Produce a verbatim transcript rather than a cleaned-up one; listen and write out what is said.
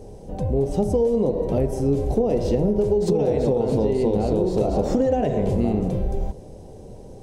もう誘うのあいつ怖いしやめとこうぐらいの感じになるから触れられへんよな、うん